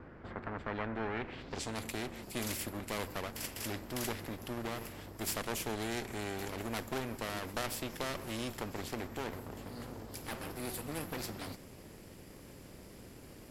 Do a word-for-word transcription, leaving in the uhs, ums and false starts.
Estamos hablando de personas que tienen dificultades para lectura, escritura, desarrollo de eh, alguna cuenta básica y comprensión lectora. A partir de eso, ¿no me parece plan?